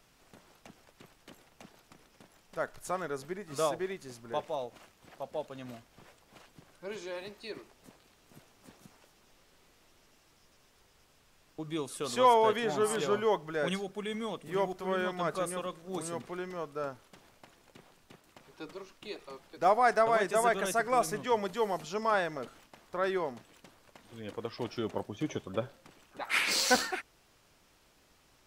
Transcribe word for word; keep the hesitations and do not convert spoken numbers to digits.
Так, пацаны, разберитесь, да, соберитесь, блядь. Попал. Попал по нему. Рыжий, ориентируй. Убил, все. Все, вижу, вижу, слева. Лег, блядь. У него пулемет. Ёб твою мать, у него, у него пулемет, да. Это дружки, это... Давай, давай, давай, косоглаз, идем, идем, обжимаем их. Втроем. Я подошел, что я пропустил что-то, да? Да.